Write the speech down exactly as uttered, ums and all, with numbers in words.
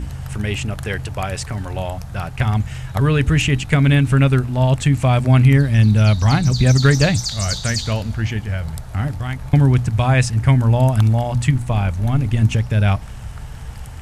information up there at Tobias Comer Law dot com. I really appreciate you coming in for another Law two fifty-one here. And, uh, Brian, hope you have a great day. All right. Thanks, Dalton. Appreciate you having me. All right. Brian Comer with Tobias and Comer Law and Law two fifty-one. Again, check that out